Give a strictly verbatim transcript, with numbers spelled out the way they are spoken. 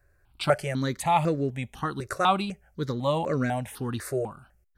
Truckee and Lake Tahoe will be partly cloudy with a low around forty-four.